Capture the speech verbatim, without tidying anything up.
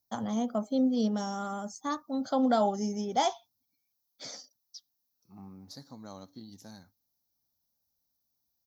Dạo này hay có phim gì mà xác không đầu gì gì đấy? Ừm, xác không đầu là phim gì ta?